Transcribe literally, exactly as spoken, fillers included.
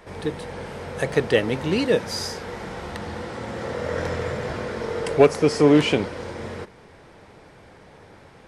academic leaders. What's the solution?